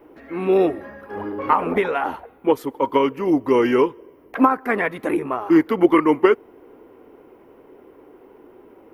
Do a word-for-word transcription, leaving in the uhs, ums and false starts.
Mu, ambillah. Masuk akal juga ya. Makanya diterima. Itu bukan dompet.